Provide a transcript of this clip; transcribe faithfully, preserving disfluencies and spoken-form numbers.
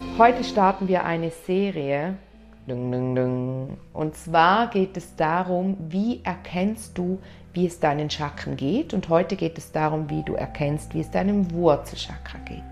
Heute starten wir eine Serie, und zwar geht es darum, wie erkennst du, wie es deinen Chakren geht, und heute geht es darum, wie du erkennst, wie es deinem Wurzelchakra geht.